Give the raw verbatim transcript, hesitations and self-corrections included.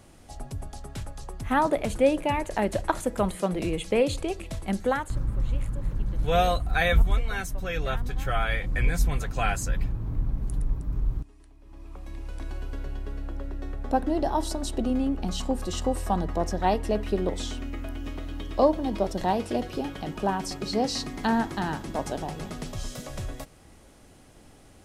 Haal de S D-kaart uit de achterkant van de U S B-stick en plaats hem voorzichtig in de... Well, I have one last play left to try, and this one's a classic. Pak nu de afstandsbediening en schroef de schroef van het batterijklepje los. Open het batterijklepje en plaats zes A A batterijen.